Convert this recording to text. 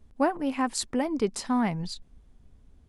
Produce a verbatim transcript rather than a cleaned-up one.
Won't we have splendid times?